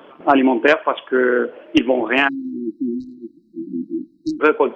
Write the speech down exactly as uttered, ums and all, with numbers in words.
alimentaire parce que ils vont rien récolter.